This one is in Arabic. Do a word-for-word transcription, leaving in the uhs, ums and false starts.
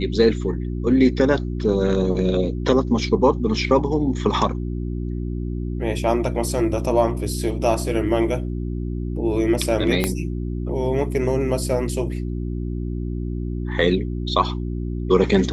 يبقى زي الفل. قول لي ثلاث ثلاث مشروبات بنشربهم في الحر. ماشي، عندك مثلا ده طبعا في الصيف ده عصير المانجا، ومثلا تمام. بيبسي، وممكن نقول مثلا صوبي. حلو، صح. دورك انت.